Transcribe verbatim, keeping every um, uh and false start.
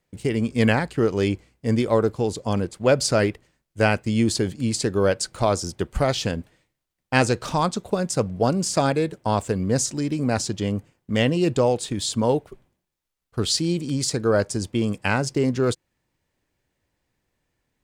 indicating inaccurately in the articles on its website that the use of e-cigarettes causes depression. As a consequence of one-sided, often misleading messaging, many adults who smoke perceive e-cigarettes as being as dangerous